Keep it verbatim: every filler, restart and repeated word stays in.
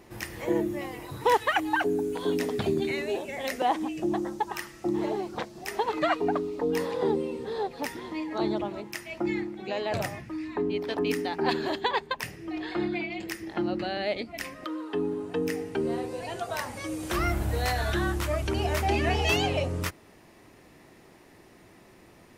Kuha nyo kami. Maglalaro. Dito, tita. Ah, bye-bye. Ano ba? thirty, thirty.